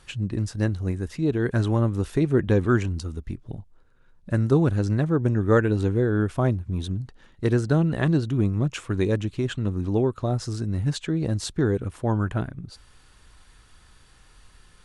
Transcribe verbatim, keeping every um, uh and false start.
mentioned incidentally the theater as one of the favorite diversions of the people, and though it has never been regarded as a very refined amusement, it has done and is doing much for the education of the lower classes in the history and spirit of former times.